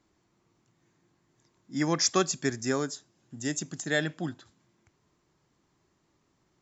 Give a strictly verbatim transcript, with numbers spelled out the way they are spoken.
и вот что теперь делать дети потеряли пульт